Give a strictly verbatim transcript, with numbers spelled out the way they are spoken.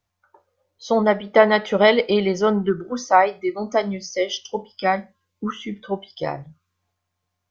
Son habitat naturel est les zones de broussailles des montagnes sèches tropicales ou subtropicales.